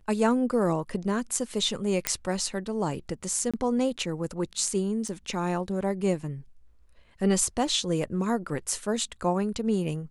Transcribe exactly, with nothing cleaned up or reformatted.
A young girl could not sufficiently express her delight at the simple nature with which scenes of childhood are given, and especially at Margaret's first going to meeting,